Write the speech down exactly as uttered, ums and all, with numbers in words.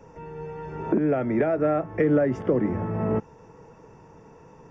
La mirada en la historia.